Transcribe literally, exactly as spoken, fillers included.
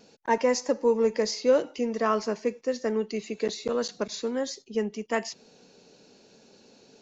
Aquesta publicació tindrà els efectes de notificació a les persones i entitats